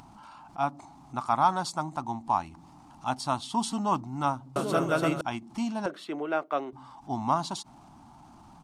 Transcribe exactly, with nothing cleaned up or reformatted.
at nakaranas ng tagumpay. At sa susunod na sandali ay tila nagsimula kang umasa